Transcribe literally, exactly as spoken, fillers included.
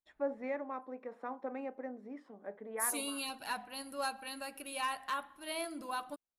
fazer uma aplicação, também aprendes isso? A criar Sim, uma... aprendo, aprendo a criar, aprendo a